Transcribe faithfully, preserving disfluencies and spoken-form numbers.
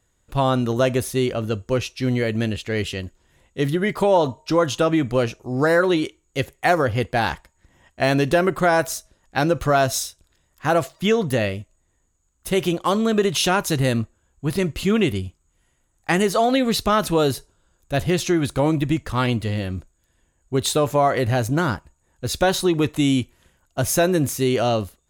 upon the legacy of the Bush Junior administration. If you recall, George W. Bush rarely, if ever, hit back. And the Democrats and the press had a field day taking unlimited shots at him with impunity. And his only response was that history was going to be kind to him, which so far it has not, especially with the ascendancy of